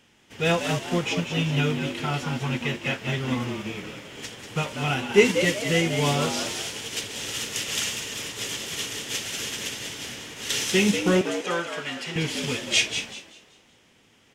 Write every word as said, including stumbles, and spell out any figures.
Well, unfortunately, no, because I'm going to get that later on. But what I did get today was Saints Row the Third for Nintendo Switch.